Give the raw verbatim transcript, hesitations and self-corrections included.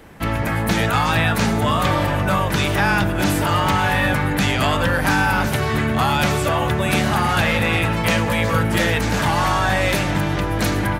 And I am alone, only half the time. The other half, I was only hiding, and we were getting high.